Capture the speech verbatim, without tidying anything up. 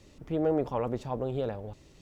พี่แม่งมีความรับผิดชอบเรื่องเหี้ยอะไรวะ